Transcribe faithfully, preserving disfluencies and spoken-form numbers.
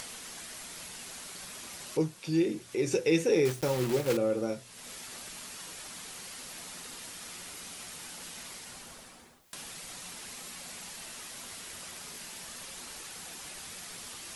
Ok, ese, ese está muy bueno, la verdad.